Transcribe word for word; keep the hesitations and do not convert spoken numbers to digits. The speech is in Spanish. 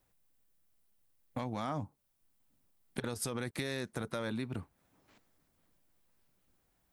Oh, wow. Pero ¿sobre qué trataba el libro?